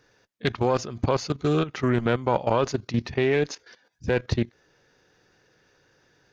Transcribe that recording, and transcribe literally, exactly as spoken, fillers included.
It was impossible to remember all the details that he